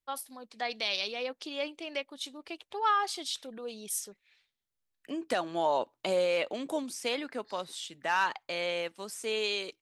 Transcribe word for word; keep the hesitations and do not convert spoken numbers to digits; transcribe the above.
Gosto muito da ideia. E aí eu queria entender contigo o que que tu acha de tudo isso. Então, ó, é, um conselho que eu posso te dar é você